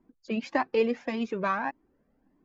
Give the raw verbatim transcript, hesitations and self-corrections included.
artista, ele fez vários